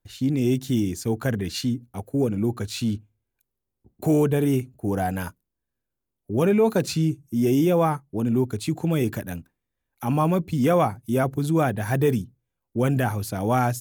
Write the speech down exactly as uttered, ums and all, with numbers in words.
shi ne yake saukar da shi a kowane lokaci ko dare ko rana. Wani lokaci ya yi yawa, wani lokaci kuma ya yi kaɗan, amma mafi yawa ya fi zuwa da hadari wanda Hausawa